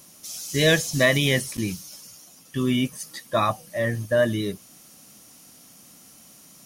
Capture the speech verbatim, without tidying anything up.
There's many a slip, twixt top and the lip.